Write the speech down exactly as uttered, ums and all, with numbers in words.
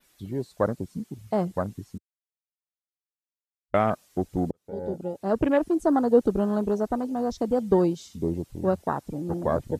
dias? quarenta e cinco? É. quarenta e cinco. Pra outubro. É... outubro. É o primeiro fim de semana de outubro, eu não lembro exatamente, mas acho que é dia dois. dois de outubro. Ou é quatro. Não, quatro,